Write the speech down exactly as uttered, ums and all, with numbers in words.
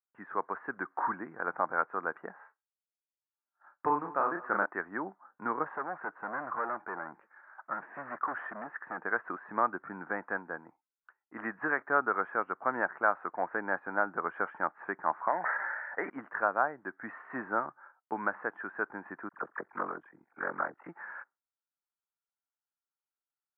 qu'il soit possible de couler à la température de la pièce? Pour nous parler de ce matériau, nous recevons cette semaine Roland Pélinck, un physico-chimiste qui s'intéresse au ciment depuis une vingtaine d'années. Il est directeur de recherche de première classe au Conseil national de recherche scientifique en France et il travaille depuis six ans au Massachusetts Institute of Technology, le M I T,